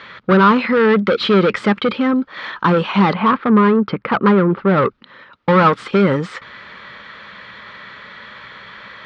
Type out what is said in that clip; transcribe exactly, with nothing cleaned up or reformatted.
When I heard that she had accepted him, I had half a mind to cut my own throat, or else his.